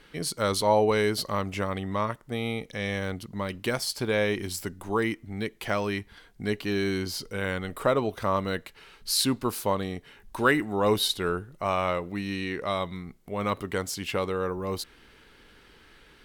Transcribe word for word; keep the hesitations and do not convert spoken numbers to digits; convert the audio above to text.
As always, I'm Johnny Mockney, and my guest today is the great Nick Kelly. Nick is an incredible comic, super funny, great roaster. Uh, we um, went up against each other at a roast.